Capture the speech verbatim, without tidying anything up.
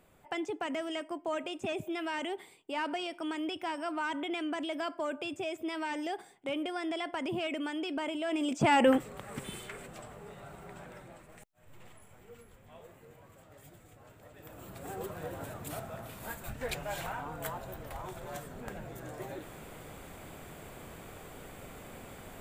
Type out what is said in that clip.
సర్పంచ్ పదవులకు పోటీ చేసిన వారు యాభై ఒక్క మంది కాగా వార్డు నెంబర్లుగా పోటీ చేసిన వాళ్ళు రెండు వందల పదిహేడు మంది బరిలో నిలిచారు.